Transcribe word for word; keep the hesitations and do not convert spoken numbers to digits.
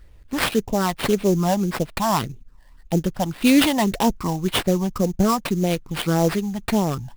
This required several moments of time, and the confusion and uproar which they were compelled to make was rousing the town.